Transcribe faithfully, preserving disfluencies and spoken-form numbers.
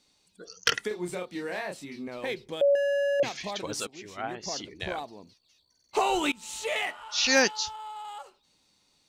If it was up your ass, you'd know. Hey, bud. You're not part of the solution. You're part of the problem. Holy shit! Shit!